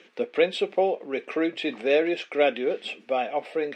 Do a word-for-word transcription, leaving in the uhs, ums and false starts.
The principal recruited various graduates by offering